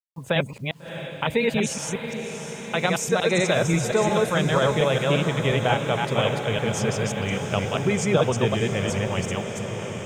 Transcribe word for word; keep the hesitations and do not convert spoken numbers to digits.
think, I think he's, like, I'm, like I said, he's still a friend there. I feel like he could get back up to, like, consistently double, at least double digit at any point.